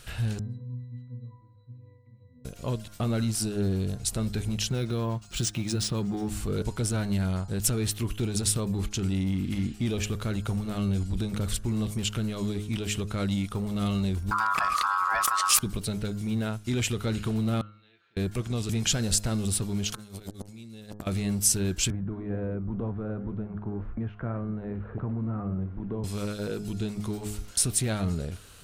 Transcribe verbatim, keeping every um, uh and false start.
Od analizy stanu technicznego, wszystkich zasobów, pokazania całej struktury zasobów, czyli ilość lokali komunalnych w budynkach wspólnot mieszkaniowych, ilość lokali komunalnych w budynkach w stu procentach gmina, ilość lokali komunalnych, prognoza zwiększania stanu zasobu mieszkaniowego gminy, a więc przewiduje budowę budynków mieszkalnych, komunalnych, budowę budynków socjalnych.